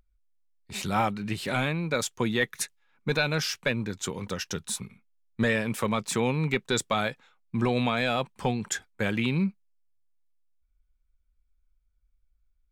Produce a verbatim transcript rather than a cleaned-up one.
Ich lade dich ein, das Projekt mit einer Spende zu unterstützen. Mehr Informationen gibt es bei blomeyer punkt berlin.